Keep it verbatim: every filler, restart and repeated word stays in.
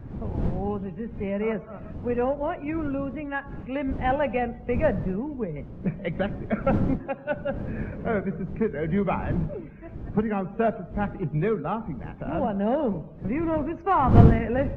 Oh, this is serious. We don't want you losing that slim, elegant figure, do we? Exactly. Oh, Missus Kiddo, do you mind? Putting on surplus fat is no laughing matter. Oh, I know. Have you noticed Father lately?